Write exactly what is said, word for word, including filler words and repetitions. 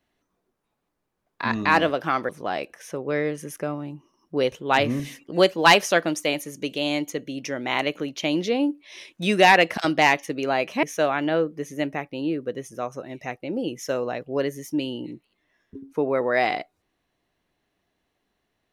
mm. out of a conversation. Like, so where is this going? With life, mm-hmm. with life circumstances began to be dramatically changing, you got to come back to be like, hey, so I know this is impacting you, but this is also impacting me. So like, what does this mean for where we're at?